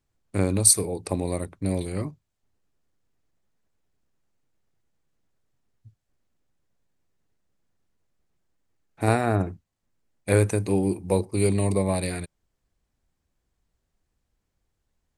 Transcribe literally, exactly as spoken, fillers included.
Ee, nasıl o tam olarak ne oluyor? Ha, evet evet, o Balıklı Göl'ün orada var yani.